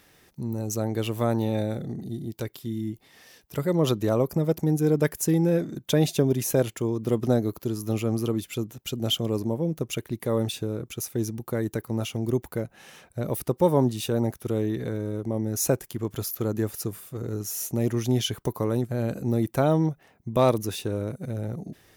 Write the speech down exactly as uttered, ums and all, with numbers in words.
zaangażowanie i, i taki trochę może dialog nawet międzyredakcyjny. Częścią researchu drobnego, który zdążyłem zrobić przed, przed naszą rozmową, to przeklikałem się przez Facebooka i taką naszą grupkę off-topową dzisiaj, na której mamy setki po prostu radiowców z najróżniejszych pokoleń. No i tam bardzo się